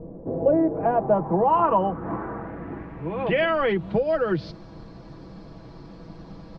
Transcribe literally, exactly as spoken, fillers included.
Sleep at the throttle. Whoa. Gary Porter.